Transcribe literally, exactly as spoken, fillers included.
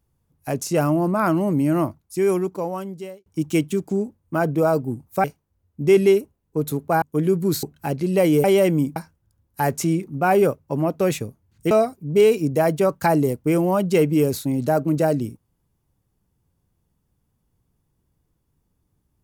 àti àwọn márùn-ún mìíràn tí orúkọ wọn ń jẹ́ Ikechukwu Maduagwu, Fáyẹ̀mí, Délé Òtúpá, Olúbùsù Adélẹ́yẹ, Fáyẹ̀mí àti Báyọ̀ Ọmọ́tọ́ṣọ̀. Ilé-ẹjọ́ gbé ìdájọ́ kalẹ̀ pé wọ́n jẹ̀bi ẹ̀sùn ìdigunjalè.